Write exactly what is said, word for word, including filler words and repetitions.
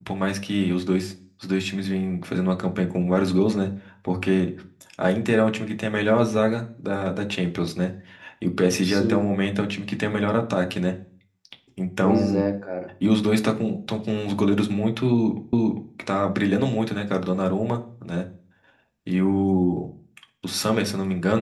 Por mais que os dois, os dois times vêm fazendo uma campanha com vários gols, né? Porque a Inter é um time que tem a melhor zaga da, da Champions, né? E o P S G até o Sim, momento é o time que tem o melhor ataque, né? pois Então, é, cara. e os dois tá com, estão com uns goleiros muito, que tá brilhando muito, né, cara? O Donnarumma, né? E o, o Summer, se eu não me engano.